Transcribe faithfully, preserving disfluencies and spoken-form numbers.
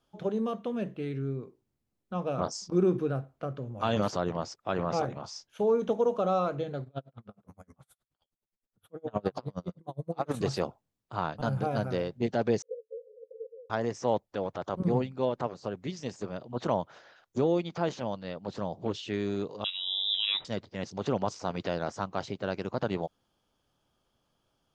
取りまとめているなんかます。グループだったと思いあります、ます。あります、あります、あはい。ります。そういうところから連絡があったんだと思います。それをなので、多分、今思いあ出しました。るんですよ。はい。はないんで、なんはいはい。で、データベース入れそうって思ったら、多分病院うん。側は多分それビジネスでも、もちろん、病院に対してもね、もちろん報酬はしないといけないです。もちろん、マサさんみたいな参加していただける方にも